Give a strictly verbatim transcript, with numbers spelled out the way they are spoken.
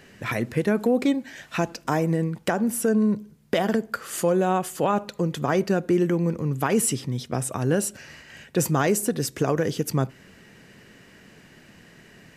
Heilpädagogin hat einen ganzen Berg voller Fort- und Weiterbildungen und weiß ich nicht was alles. Das meiste, das plaudere ich jetzt mal